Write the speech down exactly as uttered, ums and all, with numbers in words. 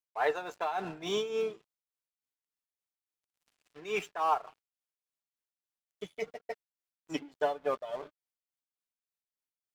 भाई साहब इसका नी नी स्टार नी स्टार क्या होता है?